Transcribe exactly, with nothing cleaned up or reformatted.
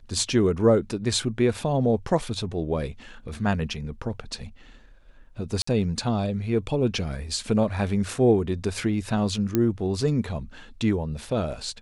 The steward wrote that this would be a far more profitable way of managing the property. At the same time, he apologized for not having forwarded the three thousand rubles income due on the first.